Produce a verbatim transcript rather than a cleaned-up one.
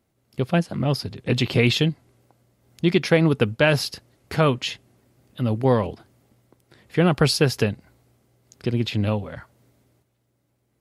You'll find something else to do. Education. You could train with the best coach in the world. If you're not persistent, it's going to get you nowhere.